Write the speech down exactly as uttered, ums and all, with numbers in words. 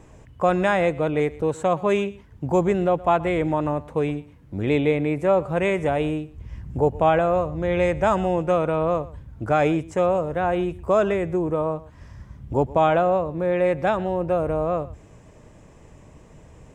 कन्याए गले तोष होई गोविंद पादे मन थोई मिलिले निज घरे जाई गोपाल मिले दामोदर गाई चराई कले दूर गोपाल मिले दामोदर